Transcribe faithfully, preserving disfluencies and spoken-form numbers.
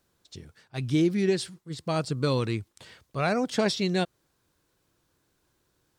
you. I gave you this responsibility, but I don't trust you enough